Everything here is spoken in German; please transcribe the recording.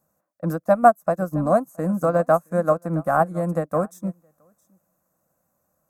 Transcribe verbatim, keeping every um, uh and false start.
Im September zweitausendneunzehn soll er dafür laut dem Guardian der deutschen